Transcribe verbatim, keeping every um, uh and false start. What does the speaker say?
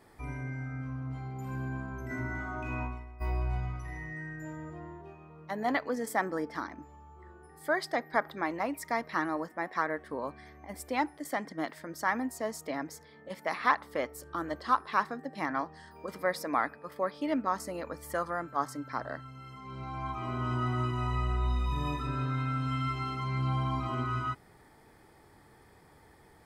And then it was assembly time. First, I prepped my night sky panel with my powder tool and stamped the sentiment from Simon Says Stamps, "If the hat fits," on the top half of the panel with Versamark before heat embossing it with silver embossing powder.